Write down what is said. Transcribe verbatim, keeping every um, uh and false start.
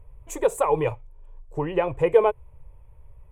죽여 싸우며 군량 백여만